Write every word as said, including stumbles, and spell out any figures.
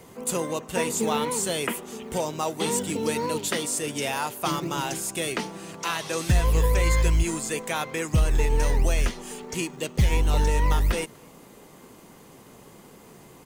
To a place where I'm safe. Pour my whiskey with no chaser, yeah, I find my escape. I don't ever face the music, I've been running away. Peep the pain all in my face.